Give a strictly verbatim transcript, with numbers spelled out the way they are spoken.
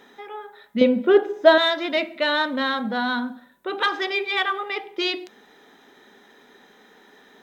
din puzzaggi de Canada, poi passa riviera, mo metti